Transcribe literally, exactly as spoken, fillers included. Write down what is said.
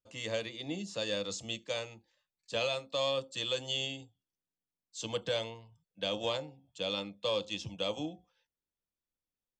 Pagi hari ini saya resmikan Jalan Tol Cilenyi, Sumedang, Dawan, Jalan Tol Cisumdawu,